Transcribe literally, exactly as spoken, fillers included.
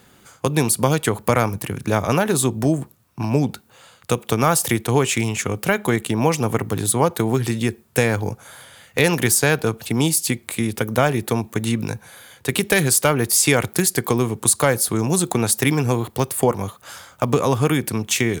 Одним з багатьох параметрів для аналізу був mood, тобто настрій того чи іншого треку, який можна вербалізувати у вигляді тегу. Angry, Sad, Optimistic і так далі і тому подібне. Такі теги ставлять всі артисти, коли випускають свою музику на стрімінгових платформах, аби алгоритм чи